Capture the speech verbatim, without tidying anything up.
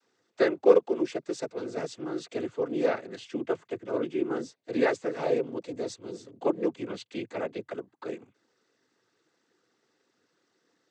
تٔمۍ کوٚر کُنوُہ شیٚتھ تہٕ سَتوَنٛزاہَس منٛز کیلیفورنیا انسٹیٹیوٹ آف ٹیکنالوجی منٛز ریاستہائے متحدہس منٛز گۄڈنیُک یونیورسٹی کراٹے کلب قٲیم۔